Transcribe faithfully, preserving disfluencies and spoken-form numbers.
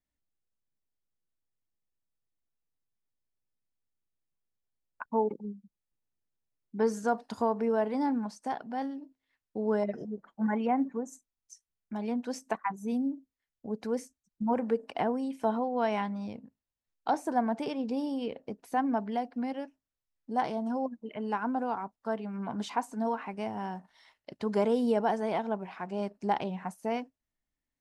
هو بالظبط هو بيورينا المستقبل و... ومليان تويست، مليان تويست حزين وتويست مربك قوي. فهو يعني اصلا لما تقري ليه اتسمى بلاك ميرور، لا يعني هو اللي عمله عبقري. م- مش حاسه ان هو حاجه تجاريه بقى زي اغلب الحاجات، لا يعني حاساه